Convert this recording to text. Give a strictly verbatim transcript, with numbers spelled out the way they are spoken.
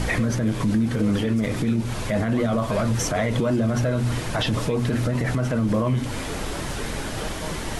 مثلا الكمبيوتر من غير ما يقفله؟ يعني هل ليه علاقه بعدد الساعات، ولا مثلا عشان خاطر فاتح مثلا برامج